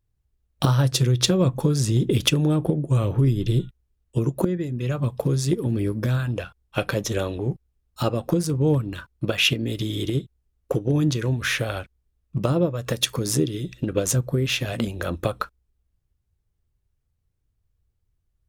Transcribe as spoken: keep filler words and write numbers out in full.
Aha kiro ky'abakozi eky'omwaka ogwahwire orikwebembera abakozi omu Uganda akagira ngu abakozi boona bashemereire kubongyera omushaara baaba batakikozire nibaza kwesharinga mpaka.